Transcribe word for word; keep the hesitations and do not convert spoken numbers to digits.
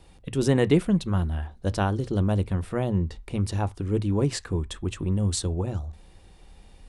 It was in a different manner that our little American friend came to have the ruddy waistcoat which we know so well.